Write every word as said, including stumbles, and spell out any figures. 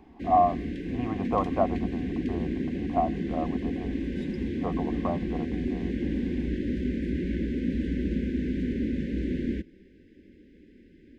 Um, he was just throwing this out there because he's experienced a few times uh, within his circle of friends that are D Js.